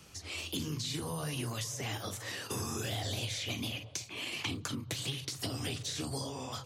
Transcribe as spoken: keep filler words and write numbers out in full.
Enjoy yourself, relish in it, and complete the ritual.